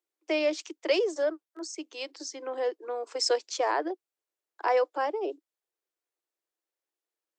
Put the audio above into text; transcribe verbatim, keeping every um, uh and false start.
Tentei acho que três anos seguidos e não re não fui sorteada, aí eu parei.